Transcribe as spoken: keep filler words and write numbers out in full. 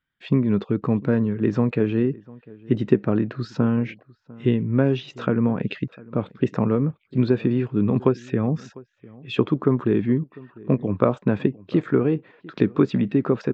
Film de notre campagne Les Encagés, édité par Les Douze Singes et magistralement écrite par Tristan Lhomme, qui nous a fait vivre de nombreuses séances. Et surtout, comme vous l'avez vu, mon comparse n'a fait qu'effleurer toutes les possibilités qu'offre cette